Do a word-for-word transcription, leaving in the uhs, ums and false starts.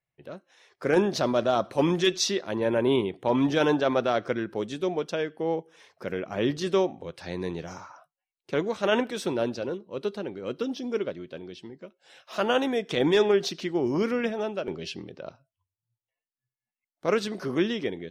그런 자마다 범죄치 아니하나니 범죄하는 자마다 그를 보지도 못하였고 그를 알지도 못하였느니라. 결국 하나님께서 난 자는 어떻다는 거예요? 어떤 증거를 가지고 있다는 것입니까? 하나님의 계명을 지키고 의를 행한다는 것입니다. 바로 지금 그걸 얘기하는 거예요.